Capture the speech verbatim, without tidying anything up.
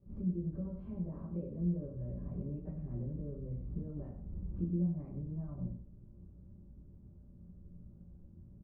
จริงๆก็แทบจะอัปเดตเรื่องเดิมเลยค่ะยังมีปัญหาเรื่องเดิมเลยเรื่องแบบที่ที่ทำงานงี่เง่า